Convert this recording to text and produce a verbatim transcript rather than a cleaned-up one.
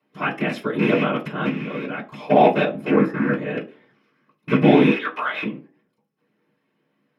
podcast for any amount of time, you know that I call that voice in your head the bully in your brain.